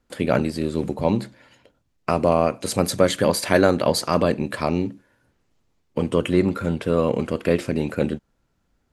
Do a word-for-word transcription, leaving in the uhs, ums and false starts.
Träger an, die sie so bekommt. Aber dass man zum Beispiel aus Thailand aus arbeiten kann und dort leben könnte und dort Geld verdienen könnte.